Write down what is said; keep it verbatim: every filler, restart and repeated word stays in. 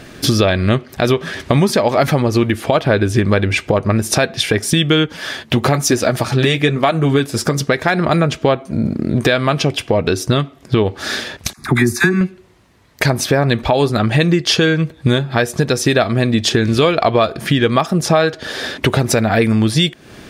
zu sein, ne? Also man muss ja auch einfach mal so die Vorteile sehen bei dem Sport. Man ist zeitlich flexibel, du kannst dir es einfach legen, wann du willst. Das kannst du bei keinem anderen Sport, der Mannschaftssport ist, ne? So, du gehst hin, kannst während den Pausen am Handy chillen, ne? Heißt nicht, dass jeder am Handy chillen soll, aber viele machen es halt. Du kannst deine eigene Musik